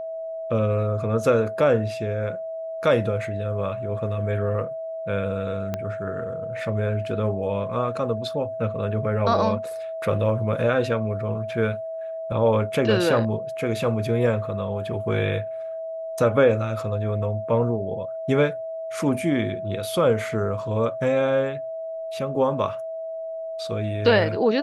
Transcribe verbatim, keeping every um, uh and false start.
呃，可能再干一些，干一段时间吧，有可能没准儿，呃，就是上面觉得我啊干得不错，那可能就会让我嗯嗯，转到什么 A I 项目中去，然后这个对对对，项目这个项目经验可能我就会在未来可能就能帮助我，因为数据也算是和 A I 相关吧，所以。对，我觉得。